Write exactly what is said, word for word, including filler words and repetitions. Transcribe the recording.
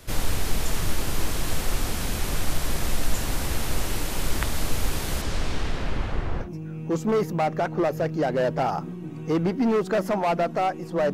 उसमें इस बात का खुलासा किया गया था। एबीपी न्यूज का संवाददाता इस